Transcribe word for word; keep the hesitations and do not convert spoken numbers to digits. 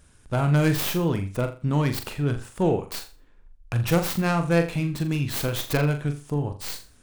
Thou knowest surely that noise killeth thought, and just now there came to me such delicate thoughts,